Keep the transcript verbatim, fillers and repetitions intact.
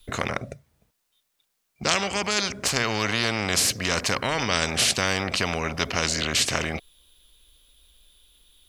کند. در مقابل تئوری نسبیت عام اینشتین که مورد پذیرش ترین